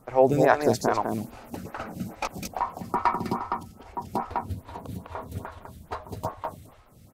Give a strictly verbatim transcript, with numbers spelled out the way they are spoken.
Holding the access panel.